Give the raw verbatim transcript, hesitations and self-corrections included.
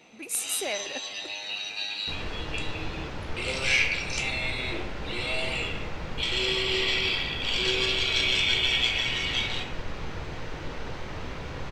bem sincera.